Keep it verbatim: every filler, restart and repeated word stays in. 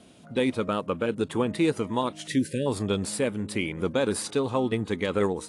Date about the bed: the twentieth of March two thousand seventeen. The bed is still holding together, or